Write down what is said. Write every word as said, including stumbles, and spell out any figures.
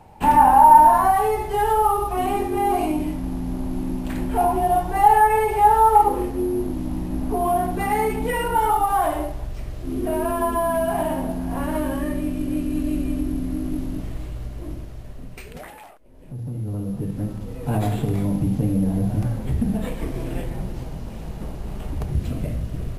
How you do, baby? I'm gonna marry you. Wanna make you my wife. Something's a little different. I actually won't be singing anything.